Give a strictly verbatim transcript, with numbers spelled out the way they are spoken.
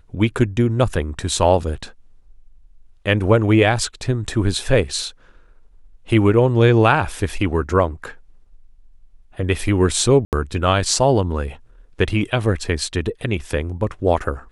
we could do nothing to solve it. And when we asked him to his face, he would only laugh if he were drunk, and if he were sober deny solemnly that he ever tasted anything but water.